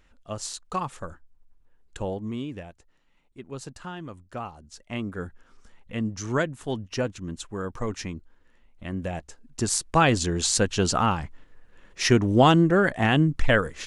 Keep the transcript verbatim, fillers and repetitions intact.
a scoffer, told me that it was a time of God's anger, and dreadful judgments were approaching, and that despisers such as I should wander and perish.